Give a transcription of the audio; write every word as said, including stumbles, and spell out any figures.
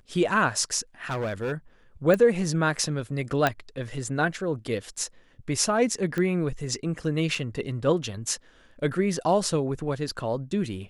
He asks, however, whether his maxim of neglect of his natural gifts, besides agreeing with his inclination to indulgence, agrees also with what is called duty.